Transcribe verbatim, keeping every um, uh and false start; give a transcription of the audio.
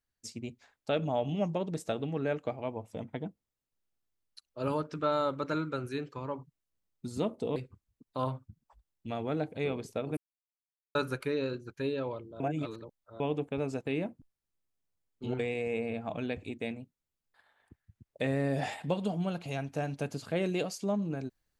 سيدي. طيب ما هو عموما برضه بيستخدموا اللي هي الكهرباء، فاهم حاجة؟ ولا هو تبقى بدل البنزين كهرباء؟ بالظبط اه. اه. ما بقول لك ايوه بيستخدم ذكية ذاتية ولا مية ولا برضه كده ذاتية. مم. وهقول لك ايه تاني. آه برضه عموما لك يعني انت انت تتخيل ليه اصلا